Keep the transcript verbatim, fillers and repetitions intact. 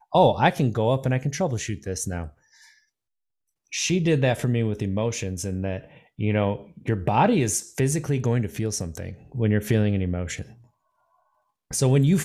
oh, I can go up and I can troubleshoot this now. She did that for me with emotions, and that, you know, your body is physically going to feel something when you're feeling an emotion. So when you